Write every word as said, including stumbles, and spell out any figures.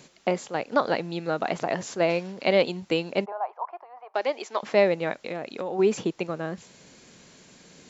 as like not like meme lah, but as like a slang and an in thing, and they were like it's okay to use it, but then it's not fair when you're you're, you're always hating on us.